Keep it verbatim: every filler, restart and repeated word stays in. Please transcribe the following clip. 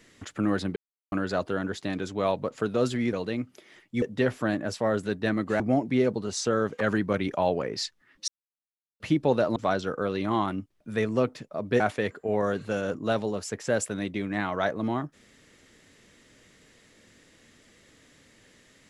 entrepreneurs and owners out there understand as well. But for those of you building, you different as far as the demographic. You won't be able to serve everybody always. So people that advisor early on, they looked a bit graphic or the level of success than they do now, right, Lamar?